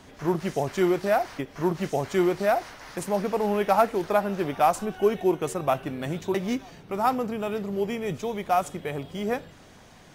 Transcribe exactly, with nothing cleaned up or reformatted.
रुड़की पहुंचे हुए थे आज रुड़की पहुंचे हुए थे आज इस मौके पर उन्होंने कहा कि उत्तराखंड के विकास में कोई कोर कसर बाकी नहीं छोड़ेगी। प्रधानमंत्री नरेंद्र मोदी ने जो विकास की पहल की है